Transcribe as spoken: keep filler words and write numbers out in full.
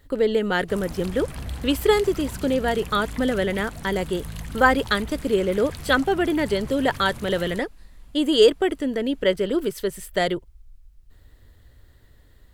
కు వెళ్లే మార్గమధ్యంలో విశ్రాంతి తీసుకునే వారి ఆత్మల వలన అలాగే వారి అంత్యక్రియలలో చంపబడిన జంతువుల ఆత్మల వలన ఇది ఏర్పడుతుందని ప్రజలు విశ్వసిస్తారు.